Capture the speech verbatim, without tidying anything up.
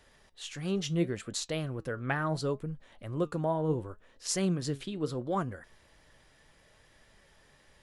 Strange niggers would stand with their mouths open and look him all over, same as if he was a wonder.